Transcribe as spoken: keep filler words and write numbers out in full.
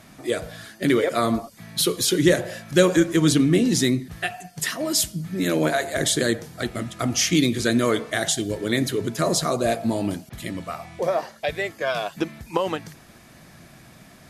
Yeah. Anyway, yep. um, so so yeah, though it, it was amazing. Uh, tell us, you know, I, actually, I, I I'm, I'm cheating because I know actually what went into it, but tell us how that moment came about. Well, I think uh, the moment